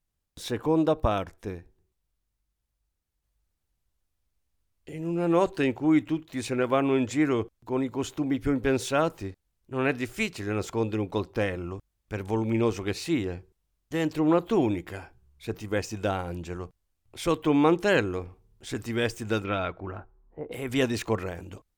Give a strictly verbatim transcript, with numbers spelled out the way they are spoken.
Seconda parte. In una notte in cui tutti se ne vanno in giro con i costumi più impensati, non è difficile nascondere un coltello, per voluminoso che sia, dentro una tunica, se ti vesti da angelo, sotto un mantello, se ti vesti da Dracula, e via discorrendo.